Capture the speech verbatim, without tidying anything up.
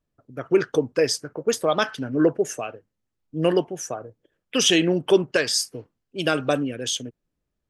da quel contesto, ecco, questo la macchina non lo può fare, non lo può fare. Tu sei in un contesto, in Albania, adesso